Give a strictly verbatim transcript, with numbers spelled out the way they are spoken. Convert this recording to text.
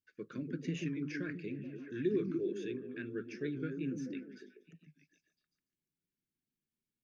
For competition in tracking, lure coursing and retriever instinct.